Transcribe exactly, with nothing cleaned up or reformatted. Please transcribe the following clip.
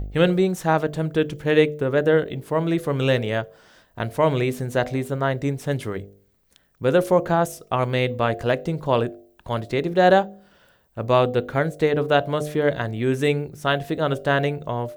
Human beings have attempted to predict the weather informally for millennia, and formally since at least the nineteenth century. Weather forecasts are made by collecting quantitative data about the current state of the atmosphere and using scientific understanding of